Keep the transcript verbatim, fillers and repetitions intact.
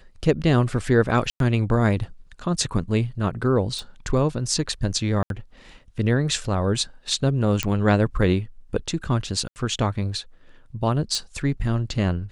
kept down for fear of outshining bride, consequently not girls, twelve and sixpence a yard. Veneering's flowers, snub-nosed one rather pretty, but too conscious of her stockings. Bonnets, three pound ten.